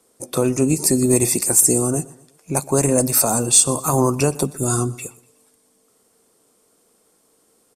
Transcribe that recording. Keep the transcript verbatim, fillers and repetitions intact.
Rispetto al giudizio di verificazione, la querela di falso ha un oggetto più ampio.